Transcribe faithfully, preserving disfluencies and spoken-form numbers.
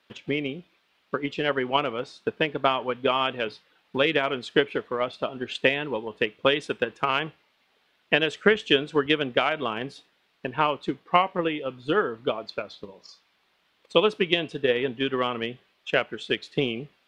meaning for each and every one of us to think about what God has laid out in Scripture for us to understand what will take place at that time. And as Christians, we're given guidelines in how to properly observe God's festivals. So let's begin today in Deuteronomy chapter sixteen.